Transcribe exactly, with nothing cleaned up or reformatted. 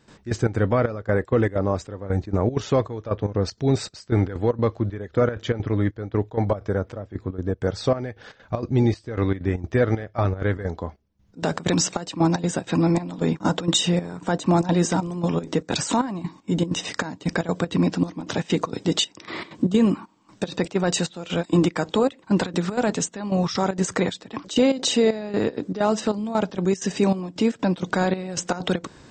Este întrebarea la care colega noastră, Valentina Ursu, a căutat un răspuns stând de vorbă cu directoarea Centrului pentru combaterea traficului de persoane al Ministerului de Interne, Ana Revenco. Dacă vrem să facem o analiză a fenomenului, atunci facem o analiză a numărului de persoane identificate care au pătimit în urma traficului. Deci, din perspectiva acestor indicatori, într-adevăr, atestăm o ușoară descreștere. Ceea ce, de altfel, nu ar trebui să fie un motiv pentru care statul